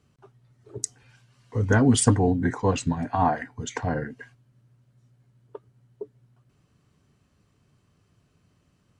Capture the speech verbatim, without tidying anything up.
But that was simple because my eye was tired.